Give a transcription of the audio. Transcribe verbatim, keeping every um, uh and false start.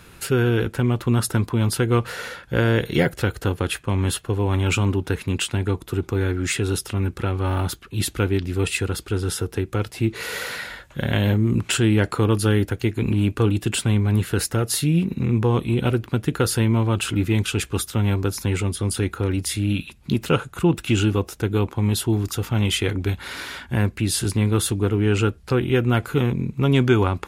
tematu następującego. Jak traktować pomysł powołania rządu technicznego, który pojawił się ze strony Prawa i Sprawiedliwości oraz prezesa tej partii, czy jako rodzaj takiej politycznej manifestacji, bo i arytmetyka sejmowa, czyli większość po stronie obecnej rządzącej koalicji i trochę krótki żywot tego pomysłu, wycofanie się jakby PiS z niego sugeruje, że to jednak no nie była